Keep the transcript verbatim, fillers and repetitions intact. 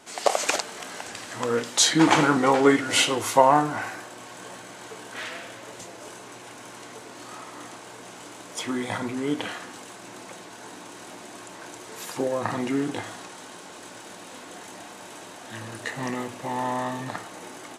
We're at two hundred milliliters so far. three hundred. four hundred. And we're coming up on